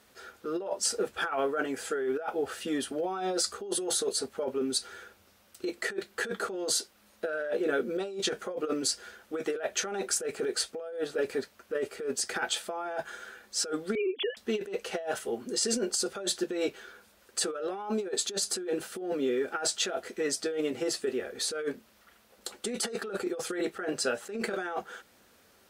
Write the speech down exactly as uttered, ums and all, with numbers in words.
Lots of power running through. That will fuse wires, cause all sorts of problems. It could, could cause uh, you know, major problems with the electronics. They could explode, they could, they could catch fire. So really just be a bit careful. This isn't supposed to be to alarm you, it's just to inform you, as Chuck is doing in his video. So do take a look at your three D printer. Think about